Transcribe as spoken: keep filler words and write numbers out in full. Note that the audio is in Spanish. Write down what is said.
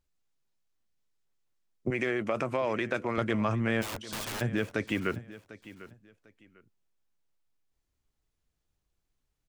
Mi creepypasta favorita con la que más me obsesioné es Jeff the Killer.